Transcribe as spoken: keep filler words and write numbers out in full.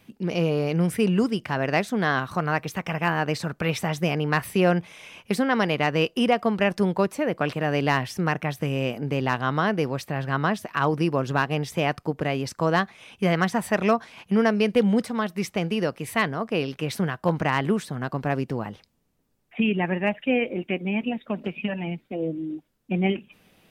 eh, Nunci lúdica, ¿verdad? Es una jornada que está cargada de sorpresas, de animación. Es una manera de ir a comprarte un coche de cualquiera de las marcas de, de la gama, de vuestras gamas, Audi, Volkswagen, Seat, Cupra y Skoda, y además hacerlo en un ambiente mucho más distendido, quizá, ¿no?, que el que es una compra al uso, una compra habitual. Sí, la verdad es que el tener las concesiones en, en el